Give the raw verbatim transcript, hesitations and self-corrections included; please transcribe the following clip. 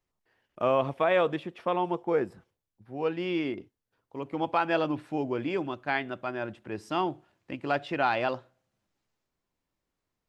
Ô, Rafael, deixa eu te falar uma coisa. Vou ali, coloquei uma panela no fogo ali, uma carne na panela de pressão, tem que ir lá tirar ela.